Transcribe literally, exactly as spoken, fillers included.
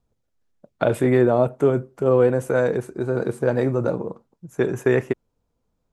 Así que no, estuvo, estuvo buena esa, esa, esa, esa anécdota, po. Se, se